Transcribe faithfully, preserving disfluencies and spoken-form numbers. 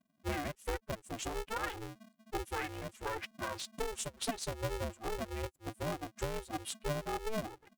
Now accept the official drawing. And finally flash past two successive windows underneath before the trees obscure the view.